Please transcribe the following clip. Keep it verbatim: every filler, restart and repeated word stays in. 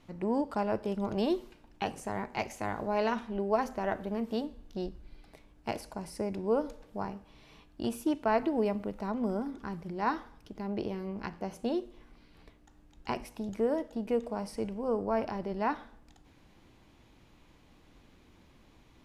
Padu kalau tengok ni, X darab X darab Y lah. Luas darab dengan tinggi. X kuasa dua Y. Isi padu yang pertama adalah, kita ambil yang atas ni, X tiga, tiga kuasa dua Y adalah